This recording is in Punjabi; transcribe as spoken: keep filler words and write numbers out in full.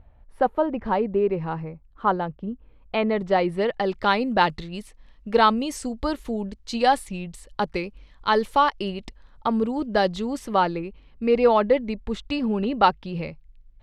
ਸਫ਼ਲ ਦਿਖਾਈ ਦੇ ਰਿਹਾ ਹੈ। ਹਾਲਾਂਕਿ, ਐਨਰਜਾਈਜ਼ਰ ਅਲਕਾਈਨ ਬੈਟਰੀਜ਼, ਗ੍ਰਾਮੀ ਸੁਪਰ ਫੂਡ ਚਿਆ ਸੀਡਜ਼ ਅਤੇ ਅਲਫਾ ਏਟ ਅਮਰੂਦ ਦਾ ਜੂਸ ਵਾਲੇ ਮੇਰੇ ਆਰਡਰ ਦੀ ਪੁਸ਼ਟੀ ਹੋਣੀ ਬਾਕੀ ਹੈ।